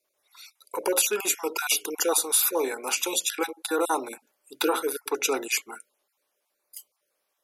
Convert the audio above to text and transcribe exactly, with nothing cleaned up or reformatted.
Opatrzyliśmy też tymczasem swoje, na szczęście lekkie rany i trochę wypoczęliśmy.